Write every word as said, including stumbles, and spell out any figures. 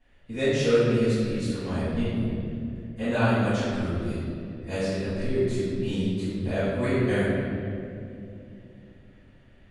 He then showed me his piece for my opinion, and I much approved it, as it appeared to me to have great merit.